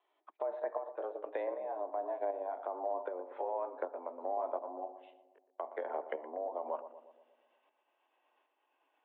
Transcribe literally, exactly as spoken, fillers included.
Voice recorder seperti ini anggapannya kayak kamu telepon ke temenmu atau kamu pakai H P-mu, kamu